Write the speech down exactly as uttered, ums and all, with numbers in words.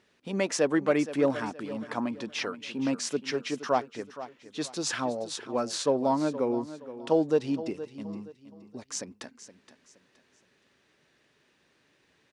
He makes everybody feel happy in coming to church. He makes the church attractive, just as Howells was so long ago told that he did in Lexington.